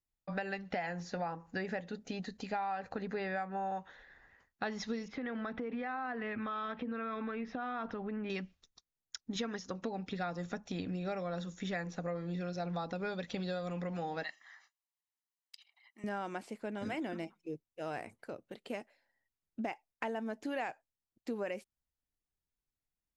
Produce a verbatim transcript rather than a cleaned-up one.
bello intenso, va. Dovevi fare tutti, tutti i calcoli, poi avevamo a disposizione un materiale, ma che non avevamo mai usato, quindi diciamo è stato un po' complicato. Infatti mi ricordo con la sufficienza proprio mi sono salvata, proprio perché mi dovevano promuovere. No, ma secondo me non è giusto, ecco, perché, beh, alla matura tu vorresti